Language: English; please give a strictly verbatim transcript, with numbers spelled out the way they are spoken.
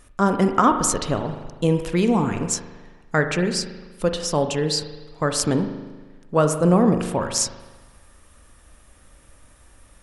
On an opposite hill, in three lines, archers, foot soldiers, horsemen, was the Norman force.